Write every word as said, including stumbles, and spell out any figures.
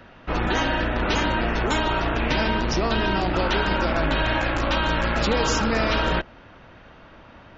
من جان نابالغی دارم. جسم